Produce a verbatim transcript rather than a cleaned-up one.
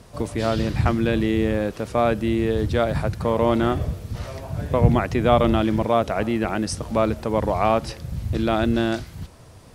في هذه الحملة لتفادي جائحة كورونا، رغم اعتذارنا لمرات عديدة عن استقبال التبرعات، إلا أن